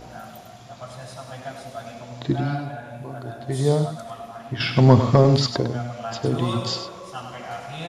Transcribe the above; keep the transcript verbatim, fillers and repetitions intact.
dapat saya sampaikan sebagai pemuda dari Bhagatya и Шамаханская царица.